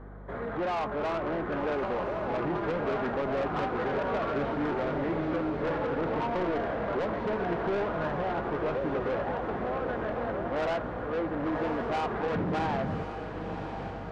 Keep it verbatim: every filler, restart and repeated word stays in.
Get off it, I ain't gonna let it go. Well, he told everybody I come together this year that eighty-seven points. This is total one seventy-four and a half for Dusty LeBell. Well, that's raising who's in the top forty-five.